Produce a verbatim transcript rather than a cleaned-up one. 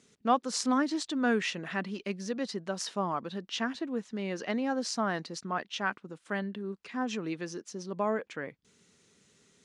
Not the slightest emotion had he exhibited thus far, but had chatted with me as any other scientist might chat with a friend who casually visits his laboratory.